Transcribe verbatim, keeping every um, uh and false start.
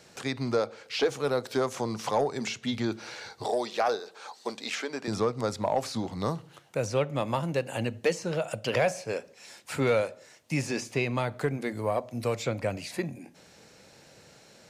tretender Chefredakteur von Frau im Spiegel Royal. Und ich finde, den sollten wir jetzt mal aufsuchen, ne? Das sollten wir machen, denn eine bessere Adresse für dieses Thema können wir überhaupt in Deutschland gar nicht finden.